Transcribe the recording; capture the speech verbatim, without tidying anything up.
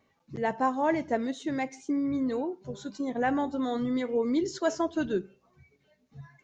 La parole est à Monsieur Maxime Minot, pour soutenir l'amendement numéro mille soixante-deux.